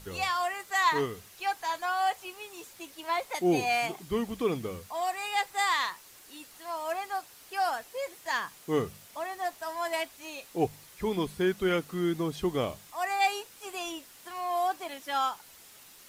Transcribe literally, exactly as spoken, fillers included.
いや俺さ、うん、今日楽しみにしてきましたって。どういうことなんだ。俺がさ、いつも俺の今日生徒さん、うん、俺の友達。お、今日の生徒役の書が俺が一致でいつも会うてるでしょ。